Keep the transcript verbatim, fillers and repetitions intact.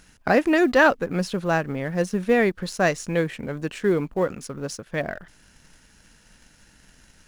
I have no doubt that Mister Vladimir has a very precise notion of the true importance of this affair."